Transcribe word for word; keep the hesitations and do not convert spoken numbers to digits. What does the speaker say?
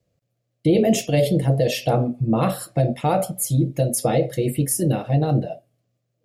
Dementsprechend hat der Stamm -mach beim Partizip dann zwei Präfixe nacheinander.